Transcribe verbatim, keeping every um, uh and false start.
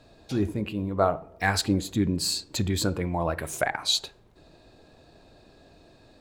Actually thinking about asking students to do something more like a fast.